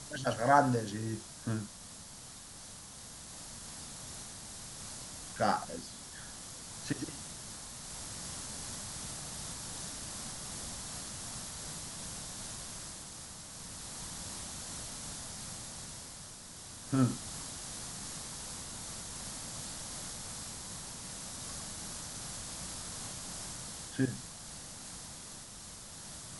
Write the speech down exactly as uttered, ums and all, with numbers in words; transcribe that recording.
Esas grandes y... Claro, es... Sí, sí. Sí.